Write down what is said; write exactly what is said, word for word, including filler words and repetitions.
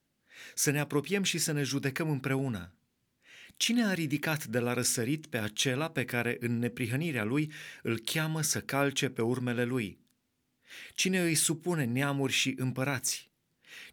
Să ne apropiem și să ne judecăm împreună. Cine a ridicat de la răsărit pe acela pe care în neprihănirea lui îl cheamă să calce pe urmele lui? Cine îi supune neamuri și împărați?